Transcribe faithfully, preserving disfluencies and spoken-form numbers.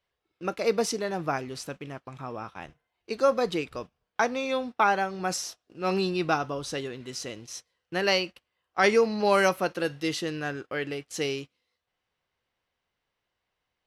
magkaiba sila ng values na pinapanghawakan. Ikaw ba, Jacob? Ano yung parang mas nangingibabaw sa'yo in this sense? Na like, are you more of a traditional or let's say,